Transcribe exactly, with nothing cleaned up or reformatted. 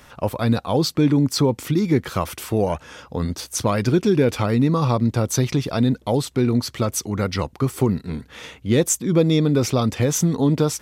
auf eine Ausbildung zur Pflegekraft vor und zwei Drittel der Teilnehmer haben tatsächlich einen Ausbildungsplatz oder Job gefunden. Jetzt übernehmen das Land Hessen und das